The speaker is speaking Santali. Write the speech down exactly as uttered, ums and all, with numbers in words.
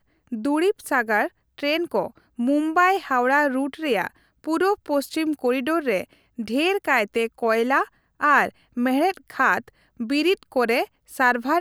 ᱫᱩᱨᱤᱵᱽ ᱥᱟᱜᱟᱲ ᱴᱨᱮᱱ ᱠᱚ ᱢᱩᱢᱵᱟᱭᱼᱦᱟᱣᱲᱟᱦ ᱨᱩᱴ ᱨᱮᱭᱟᱜ ᱯᱩᱨᱩᱵᱽ ᱯᱚᱪᱷᱤᱢ ᱠᱚᱨᱤᱰᱳᱨ ᱨᱮ ᱰᱷᱮᱨ ᱠᱟᱭᱛᱮ ᱠᱚᱭᱞᱟ ᱟᱨ ᱢᱮᱬᱦᱮᱫ ᱠᱷᱟᱹᱫᱽ ᱵᱤᱨᱤᱫ ᱠᱚᱨᱮ ᱥᱟᱨᱵᱷᱟᱨ